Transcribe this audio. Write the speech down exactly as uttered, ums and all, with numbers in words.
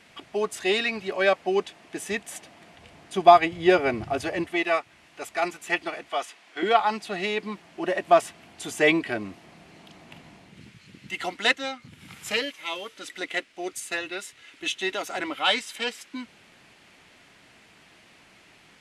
Bootsreling, die euer Boot besitzt, zu variieren. Also entweder das ganze Zelt noch etwas höher anzuheben oder etwas zu senken. Die komplette Zelthaut des Blackhead Bootszeltes besteht aus einem reißfesten